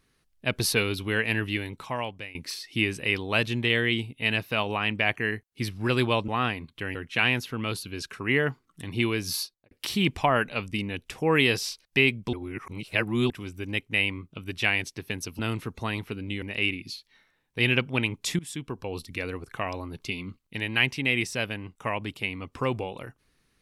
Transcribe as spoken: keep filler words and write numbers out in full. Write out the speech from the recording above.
episodes, we're interviewing Carl Banks. He is a legendary N F L linebacker. He's really well lined during the Giants for most of his career, and he was a key part of the notorious Big Blue, which was the nickname of the Giants defensive, known for playing for the New York in the eighties. They ended up winning two Super Bowls together with Carl on the team, and in nineteen eighty-seven, Carl became a Pro Bowler.